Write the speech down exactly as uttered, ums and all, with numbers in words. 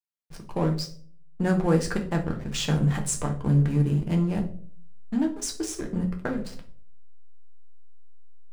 Of course, no voice could ever have shown that sparkling beauty, and yet none of us was certain at first.